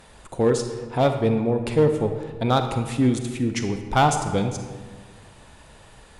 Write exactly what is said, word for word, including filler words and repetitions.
Of course, have been more careful and not confused future with past events.